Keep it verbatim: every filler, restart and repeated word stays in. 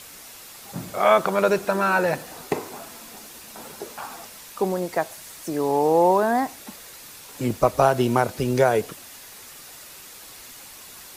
Oh, come l'ho detta male. Comunicazione. Il papà di Martin Guy.